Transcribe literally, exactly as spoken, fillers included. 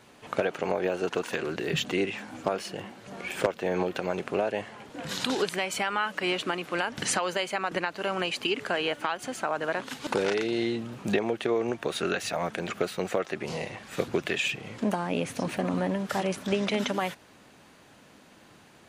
care promovează tot felul de știri false și foarte multă manipulare. Tu îți dai seama că ești manipulat? Sau îți dai seama de natură unei știri, că e falsă sau adevărat? Păi, de multe ori nu poți să-ți dai seama, pentru că sunt foarte bine făcute și... Da, este un fenomen în care este din ce în ce mai